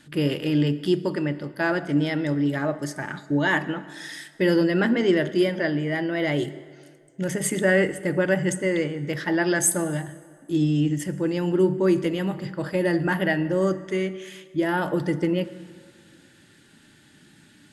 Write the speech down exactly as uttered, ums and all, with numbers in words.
que el equipo que me tocaba tenía, me obligaba pues a jugar, ¿no? Pero donde más me divertía en realidad no era ahí. No sé si sabes, te acuerdas de este de, de jalar la soga y se ponía un grupo y teníamos que escoger al más grandote, ya, o te tenía